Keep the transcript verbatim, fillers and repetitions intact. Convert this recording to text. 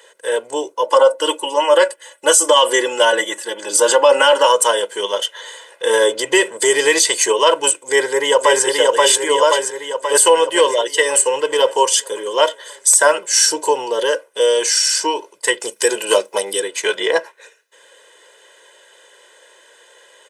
e, bu aparatları kullanarak nasıl daha verimli hale getirebiliriz? Acaba nerede hata yapıyorlar? E, gibi verileri çekiyorlar. Bu verileri yapay zeka işliyorlar ve sonra diyorlar ki en sonunda bir rapor çıkarıyorlar. Sen şu konuları, e, şu teknikleri düzeltmen gerekiyor diye.